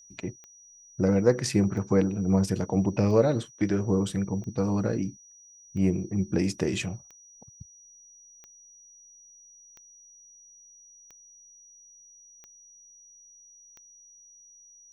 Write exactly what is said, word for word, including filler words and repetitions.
que la verdad que siempre fue el más de la computadora, los videojuegos en computadora y, y en, en PlayStation.